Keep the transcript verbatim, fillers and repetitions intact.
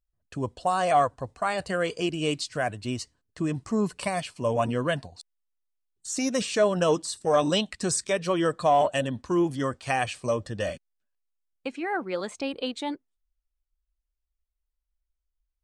to apply our proprietary eighty-eight strategies to improve cash flow on your rentals. See the show notes for a link to schedule your call and improve your cash flow today. If you're a real estate agent,